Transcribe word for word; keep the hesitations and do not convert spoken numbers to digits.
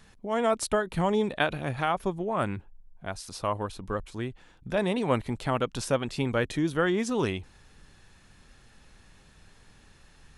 Why not start counting at a half of one? Asked the Sawhorse abruptly. Then anyone can count up to seventeen by twos very easily.